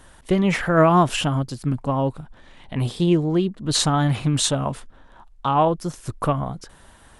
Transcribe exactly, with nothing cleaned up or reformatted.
"Finish her off," shouted McClough, and he leaped beside himself out of the cart.